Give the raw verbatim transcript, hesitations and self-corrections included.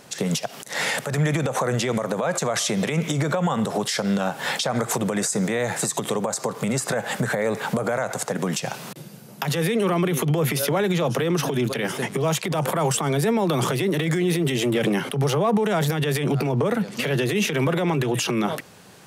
ишленче. Подемледу да фарынже мардыва Чеваш Чендрин иге команды худшынна. Шамрык футболистымбе физкультура спорт министра Михаил Багаратов тальбульча. Аджазень урамры футбол фестивале гжал премыш худиртре. Юлашки дапхра ушлангазем алдан хазень регионизен дежендерне. Тубужава буре ажна аджазень утмыл бір, хер аджазень шерембір команды худшынна.